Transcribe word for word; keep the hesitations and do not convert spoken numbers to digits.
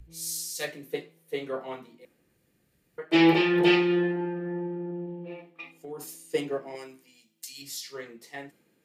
second fi finger on the fourth finger on the D string tenth.